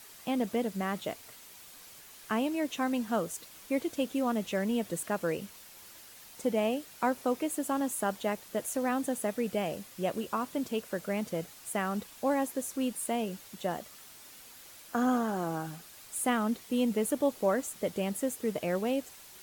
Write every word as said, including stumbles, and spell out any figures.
and a bit of magic. I am your charming host, here to take you on a journey of discovery. Today, our focus is on a subject that surrounds us every day, yet we often take for granted: sound, or as the Swedes say, ljud. Ah, sound, the invisible force that dances through the airwaves.